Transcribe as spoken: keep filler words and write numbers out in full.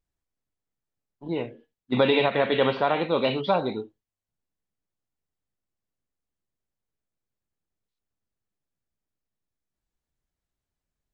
Iya. Dibandingin H P H P zaman sekarang gitu kayak susah gitu.